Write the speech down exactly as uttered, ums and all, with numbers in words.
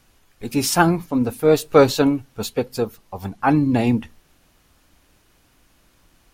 It is sung from the first-person perspective of an unnamed